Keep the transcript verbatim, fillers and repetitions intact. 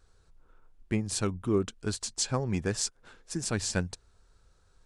been so good as to tell me this since I sent